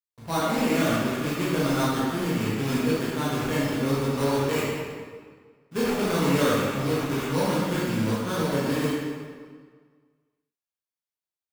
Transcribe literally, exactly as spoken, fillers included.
Upon any young, we can give them an opportunity of doing different kinds of things to those with lower faith. This familiarity from which this Roman Christian will turn away